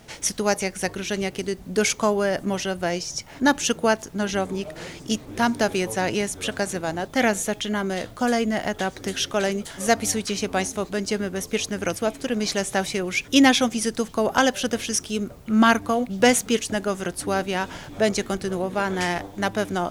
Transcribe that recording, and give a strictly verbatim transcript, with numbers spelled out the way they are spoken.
w sytuacjach zagrożenia, kiedy do szkoły może wejść na przykład nożownik i tamta wiedza jest przekazywana. Teraz zaczynamy kolejny etap tych szkoleń. Zapisujcie się Państwo, Będziemy Bezpieczny Wrocław, który myślę stał się już i naszą wizytówką, ale przede wszystkim marką bezpiecznego Wrocławia. Będzie kontynuowane na pewno